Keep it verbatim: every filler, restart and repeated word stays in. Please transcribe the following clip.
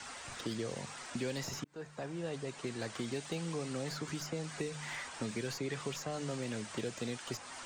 que yo, yo necesito esta vida, ya que la que yo tengo no es suficiente, no quiero seguir esforzándome, no quiero tener que